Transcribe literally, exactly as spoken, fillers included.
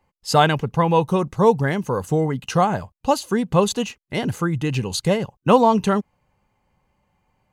Sign up with promo code PROGRAM for a four-week trial, plus free postage and a free digital scale. No long-term...